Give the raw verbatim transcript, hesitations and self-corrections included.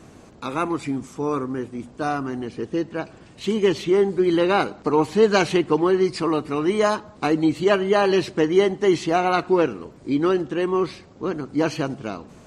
hagamos informes, dictámenes, etcétera, sigue siendo ilegal. Procédase, como he dicho el otro día, a iniciar ya el expediente y se haga el acuerdo. Y no entremos, bueno, ya se ha entrado.